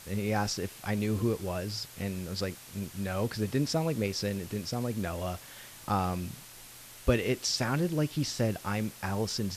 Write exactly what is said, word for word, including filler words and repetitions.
And he asked if I knew who it was, and I was like, no, because it didn't sound like Mason. It didn't sound like Noah. Um, but it sounded like he said, I'm Allison's